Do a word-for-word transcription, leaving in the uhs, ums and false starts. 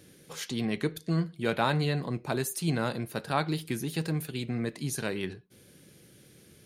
Noch stehen Ägypten, Jordanien und Palästina in vertraglich gesichertem Frieden mit Israel.